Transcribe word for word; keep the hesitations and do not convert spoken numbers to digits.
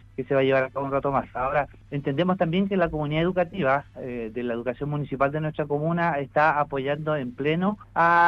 que se va a llevar a cabo un rato más. Ahora, entendemos también que la comunidad educativa eh, de la educación municipal de nuestra comuna está apoyando en pleno a